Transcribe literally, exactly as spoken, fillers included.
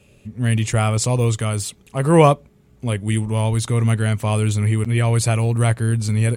Randy Travis, all those guys. I grew up, like, we would always go to my grandfather's, and he would he always had old records, and he had